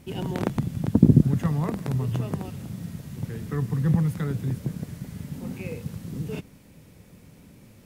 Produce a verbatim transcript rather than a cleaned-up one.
Y amor. ¿Mucho amor o más? Mucho amor. Okay. ¿Pero por qué pones cara de triste? Porque